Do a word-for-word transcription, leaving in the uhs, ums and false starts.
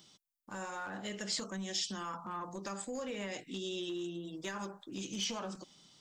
Это все, конечно, бутафория. И я вот еще раз